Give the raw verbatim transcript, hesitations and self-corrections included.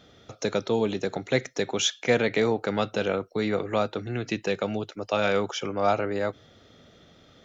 toolide komplekte, kus kerge õhuke materjal kuivab loetud minutitega, muutmata aja jooksul oma värvi ja